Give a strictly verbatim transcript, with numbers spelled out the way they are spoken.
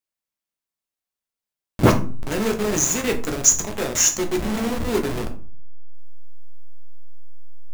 Наверное, с директором стрелял, чтобы не уволили.